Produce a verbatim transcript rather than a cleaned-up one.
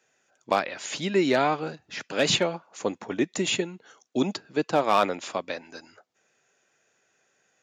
war er viele Jahre Sprecher von politischen und Veteranenverbänden.